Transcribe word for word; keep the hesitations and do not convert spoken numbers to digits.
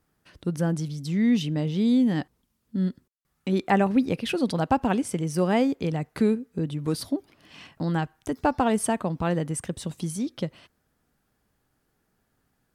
D'autres individus, j'imagine. Mm. Et alors oui, il y a quelque chose dont on n'a pas parlé, c'est les oreilles et la queue euh, du bosseron. On n'a peut-être pas parlé de ça quand on parlait de la description physique.